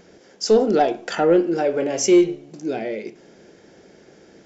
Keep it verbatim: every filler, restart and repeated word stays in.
so like current like when I say like